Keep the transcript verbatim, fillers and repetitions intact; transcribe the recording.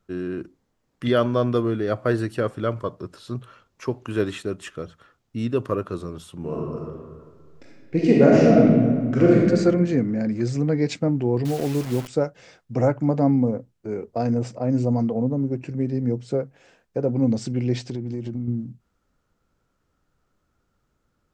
Ee, Bir yandan da böyle yapay zeka falan patlatırsın. Çok güzel işler çıkar. İyi de para kazanırsın bu arada. Peki ben şu an grafik tasarımcıyım. Yani yazılıma geçmem doğru mu olur yoksa bırakmadan mı e, aynı aynı zamanda onu da mı götürmeliyim yoksa ya da bunu nasıl birleştirebilirim?